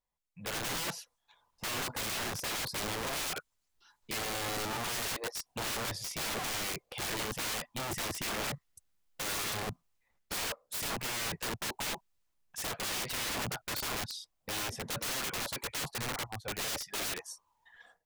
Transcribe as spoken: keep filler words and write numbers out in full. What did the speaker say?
de las sabemos que estamos en un lugar y no necesariamente que alguien sea insensible, pero sin que tampoco se aprovechen de otras personas. Eh, se trata de reconocer que todos tenemos responsabilidades y deberes.